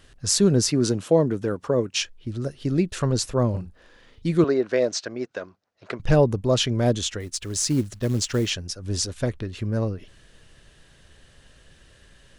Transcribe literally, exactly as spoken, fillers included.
As soon as he was informed of their approach, he, le he leaped from his throne, eagerly advanced to meet them, and compelled the blushing magistrates to receive the demonstrations of his affected humility.